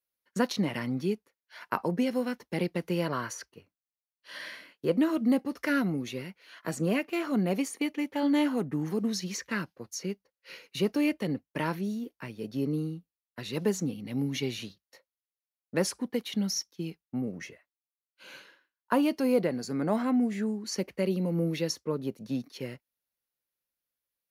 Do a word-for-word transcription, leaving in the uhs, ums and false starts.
Začne randit a objevovat peripetie lásky. Jednoho dne potká muže a z nějakého nevysvětlitelného důvodu získá pocit, že to je ten pravý a jediný a že bez něj nemůže žít. Ve skutečnosti může. A je to jeden z mnoha mužů, se kterým může zplodit dítě